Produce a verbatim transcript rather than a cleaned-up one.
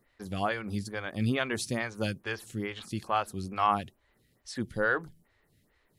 his value, and he's gonna and he understands that this free agency class was not superb.